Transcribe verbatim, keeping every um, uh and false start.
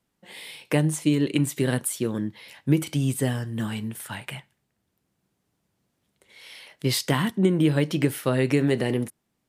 Ganz viel Inspiration mit dieser neuen Folge. Wir starten in die heutige Folge mit einem